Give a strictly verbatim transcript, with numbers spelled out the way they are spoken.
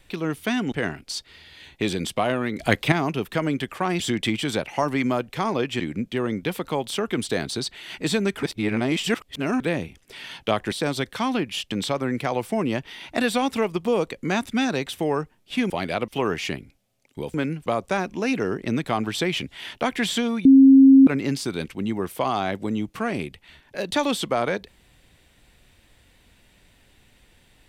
family parents. His inspiring account of coming to Christ, who teaches at Harvey Mudd College during difficult circumstances, is in the Christian Day. Doctor says a college in Southern California and is author of the book Mathematics for Human Find Out of Flourishing. We'll find about that later in the conversation. Doctor Sue, you had an incident when you were five when you prayed. Uh, tell us about it.